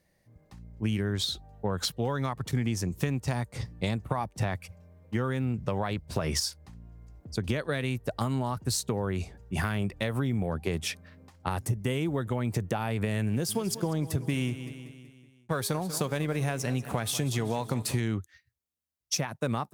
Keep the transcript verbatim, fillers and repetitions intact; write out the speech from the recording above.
leaders or exploring opportunities in fintech and prop tech, you're in the right place. So get ready to unlock the story behind every mortgage. Uh, today, we're going to dive in, and this, this one's, one's going, going to be personal. So if anybody has any questions, you're welcome to chat them up